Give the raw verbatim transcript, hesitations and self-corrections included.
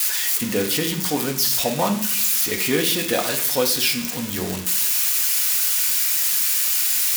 in der Kirchenprovinz Pommern der Kirche der Altpreußischen Union.